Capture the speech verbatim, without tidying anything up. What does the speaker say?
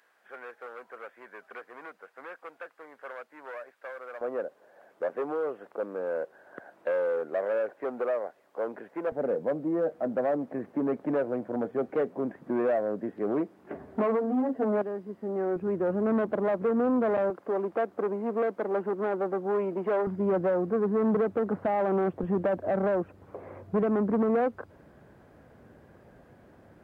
Son en estos momentos las siete y trece minutos. Primer contacto informativo a esta hora de la mañana. Lo hacemos con eh, eh, la redacció de la ràdio, con Cristina Ferrer. Bon dia. Endavant, Cristina, quina és la informació? Què constituirà la notícia avui? Molt bon dia, senyores i senyors oïdors. Anem a parlar breument de l'actualitat previsible per la jornada d'avui, dijous, dia deu de desembre, pel que fa a la nostra ciutat, a Reus. Direm en primer lloc